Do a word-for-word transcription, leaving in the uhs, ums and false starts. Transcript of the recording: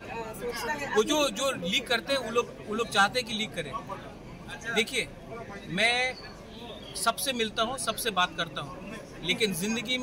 सोचता है वो जो जो लीक करते हैं वो लोग वो लोग चाहते हैं कि लीक करें। देखिए, मैं सबसे मिलता हूँ, सबसे बात करता हूँ, लेकिन जिंदगी में